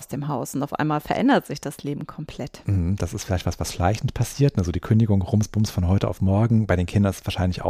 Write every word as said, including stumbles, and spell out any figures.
aus dem Haus und auf einmal verändert sich das Leben komplett. Das ist vielleicht was, was schleichend passiert. Also die Kündigung rumsbums von heute auf morgen. Bei den Kindern ist es wahrscheinlich auch